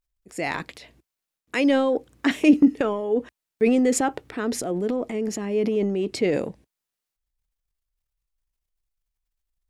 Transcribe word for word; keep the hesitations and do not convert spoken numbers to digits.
exact. I know, I know. Bringing this up prompts a little anxiety in me too.